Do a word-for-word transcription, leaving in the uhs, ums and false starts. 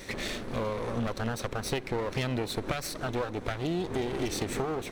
Euh, on a tendance à penser que rien ne se passe en dehors de Paris, et, et c'est faux.